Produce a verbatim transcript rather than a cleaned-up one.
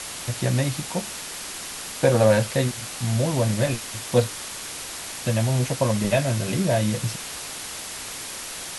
aquí a México, pero la verdad es que hay muy buen nivel. Pues tenemos mucho colombiano en la liga y, y